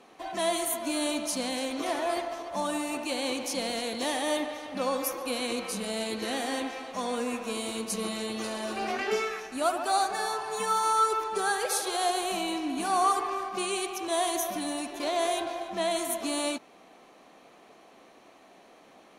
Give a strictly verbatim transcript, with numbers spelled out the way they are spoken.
Geceler, oy geceler, dost geceler, oy geceler. Yorganım yok, döşeğim yok, bitmez tükenmez geceler.